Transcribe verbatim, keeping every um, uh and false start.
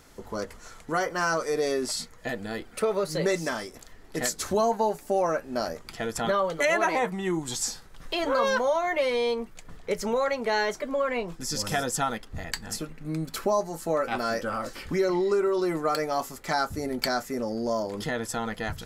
real quick. Right now it is at night. twelve oh six. Midnight. It's twelve oh four at night. Catatonic. No, in the and morning. And I have mused. In the morning. It's morning, guys. Good morning. This is morning. Catatonic at night. So twelve oh four at after night. Dark. We are literally running off of caffeine and caffeine alone. Catatonic after